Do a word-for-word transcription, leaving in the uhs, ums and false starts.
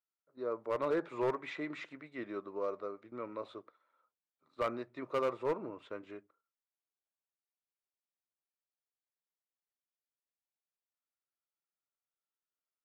Ya bana hep zor bir şeymiş gibi geliyordu bu arada. Bilmiyorum nasıl. Zannettiğim kadar zor mu sence?